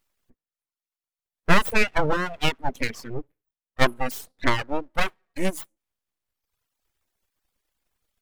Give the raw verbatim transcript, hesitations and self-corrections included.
Also, a wrong application of this parable, but is